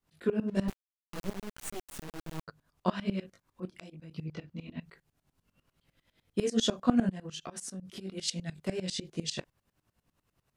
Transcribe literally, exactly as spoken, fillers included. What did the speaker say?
Különben a lovak szétszállnak, ahelyett, hogy egybegyűjtetnének. Jézus a kananeus asszony kérésének teljesítése